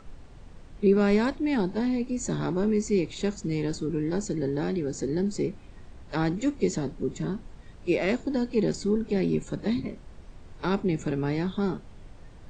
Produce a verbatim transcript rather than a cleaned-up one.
روایات میں آتا ہے کہ صحابہ میں سے ایک شخص نے رسول اللہ صلی اللہ علیہ وسلم سے تعجب کے ساتھ پوچھا کہ اے خدا کے رسول، کیا یہ فتح ہے؟ آپ نے فرمایا ہاں۔